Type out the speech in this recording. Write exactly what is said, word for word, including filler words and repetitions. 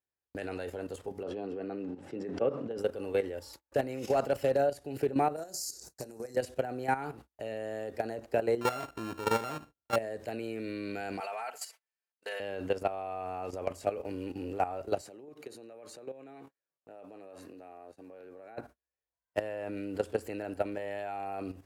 Venen de diferents poblacions, venen fins i tot des de Canovelles. Tenim quatre feres confirmades, Canovelles, Premià, eh, Canet, Calella i Tordera. Eh, tenim eh, malabars, de, des de, de Barcelona, la, la Salut, que són de Barcelona, de, bueno, de, de Sant Boi de Llobregat. Eh, després tindrem també eh,